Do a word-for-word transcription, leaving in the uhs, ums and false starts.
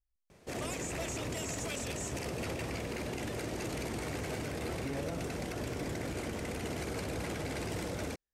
My special guest treasures! Yeah.